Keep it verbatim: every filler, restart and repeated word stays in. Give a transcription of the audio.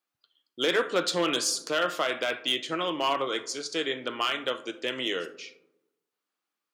Later Platonists clarified that the eternal model existed in the mind of the demiurge.